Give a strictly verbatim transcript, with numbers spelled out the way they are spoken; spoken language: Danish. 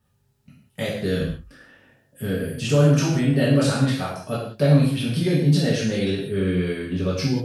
at øh, øh, de står med to ben, det andet var samlingskraft. Og der kan man, hvis man kigger i den internationale øh, litteratur,